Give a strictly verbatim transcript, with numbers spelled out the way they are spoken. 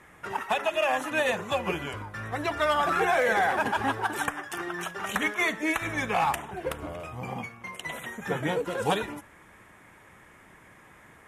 한 젓가락 하시네. 누가 버려줘요? 한 젓가락 하시네. 이게 띠입니다. 살이